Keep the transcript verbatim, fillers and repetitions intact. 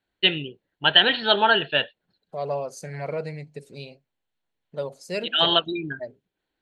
تمني ما تعملش زي المره اللي فاتت. خلاص المرة دي متفقين، لو خسرت. يلا بينا.